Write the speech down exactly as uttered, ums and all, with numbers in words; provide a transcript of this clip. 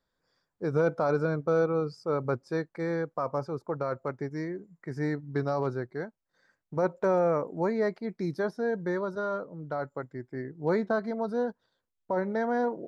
इधर तारे जमीन पर उस बच्चे के पापा से उसको डांट पड़ती थी किसी बिना वजह के। बट वही है कि टीचर से बेवजह डांट पड़ती थी। वही था कि मुझे पढ़ने में